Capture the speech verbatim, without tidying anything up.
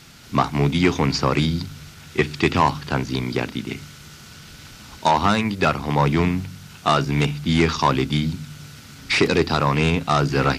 محمودی خنساری، افتتاح تنظیم گردیده. آهنگ در همایون از مهدی خالدی، شعر ترانه از